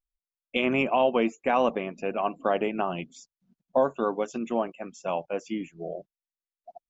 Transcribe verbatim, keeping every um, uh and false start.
Annie always gallivanted on Friday nights. Arthur was enjoying himself as usual.